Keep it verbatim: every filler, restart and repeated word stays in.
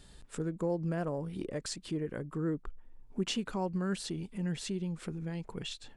For the gold medal, he executed a group, which he called Mercy, interceding for the vanquished.